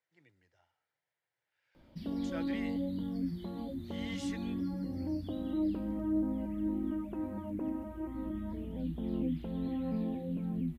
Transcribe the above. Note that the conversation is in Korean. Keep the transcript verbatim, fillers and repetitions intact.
입니다. 목사들이 이신